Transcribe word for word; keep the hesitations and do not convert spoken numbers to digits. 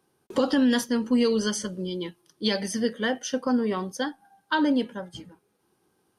Potem następuje uzasadnienie, jak zwykle przekonujące, ale nieprawdziwe